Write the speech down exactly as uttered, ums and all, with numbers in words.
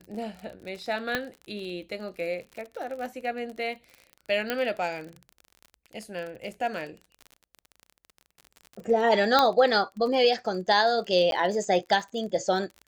nada, me llaman y tengo que, que actuar básicamente, pero no me lo pagan. Es una, está mal. Claro, no, bueno, vos me habías contado que a veces hay casting que son